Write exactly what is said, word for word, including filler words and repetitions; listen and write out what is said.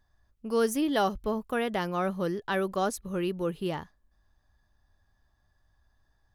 গজি লহপহ কৰে ডাঙৰ হল আৰু গছ ভৰি বঢ়িয়া